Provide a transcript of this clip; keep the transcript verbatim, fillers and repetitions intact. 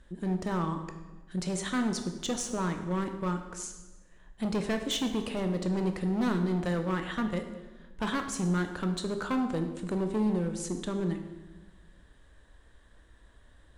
and dark, and his hands were just like white wax. And if ever she became a Dominican nun in their white habit, perhaps he might come to the convent for the novena of Saint Dominic.